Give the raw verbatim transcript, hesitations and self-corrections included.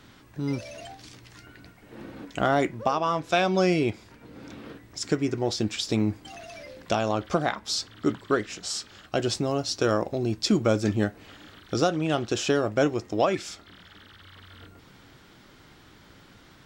Hmm. Alright, Bob-omb family! This could be the most interesting dialogue, perhaps. Good gracious. I just noticed there are only two beds in here. Does that mean I'm to share a bed with the wife?